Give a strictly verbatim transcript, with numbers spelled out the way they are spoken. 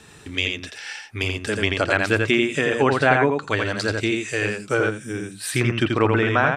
mint, mint, mint a nemzeti országok, vagy a nemzeti szintű problémák.